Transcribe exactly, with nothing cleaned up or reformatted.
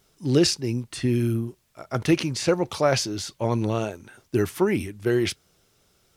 listening to, I'm taking several classes online. They're free at various